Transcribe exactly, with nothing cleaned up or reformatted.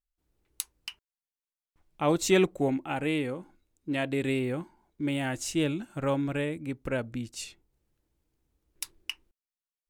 Auchiel kuom ariyo nyadiriyo mia achiel romre gi prabich.